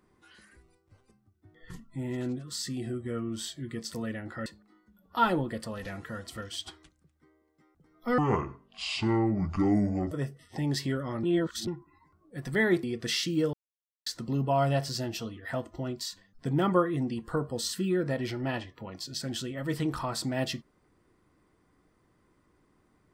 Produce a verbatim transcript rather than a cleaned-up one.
And we'll see who goes, who gets to lay down cards. I will get to lay down cards first. Alright, so we go over the things here on here. At the very the, the shield, the blue bar, that's essentially your health points. The number in the purple sphere, that is your magic points. Essentially, everything costs magic.